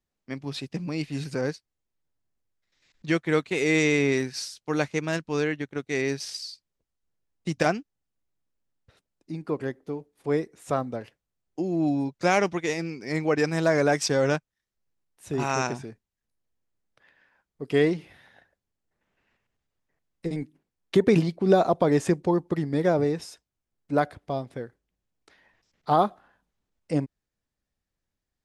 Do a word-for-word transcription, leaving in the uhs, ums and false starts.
Me pusiste muy difícil, ¿sabes? Yo creo que es, por la gema del poder, yo creo que es Titán. Incorrecto, fue Sandar. Uh, claro, porque en, en Guardianes de la Galaxia, ¿verdad? Sí, creo que Ah, sí. Ok. ¿En qué película aparece por primera vez Black Panther? A. En